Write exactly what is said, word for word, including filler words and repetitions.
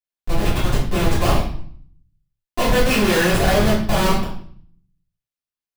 Over the years, I have found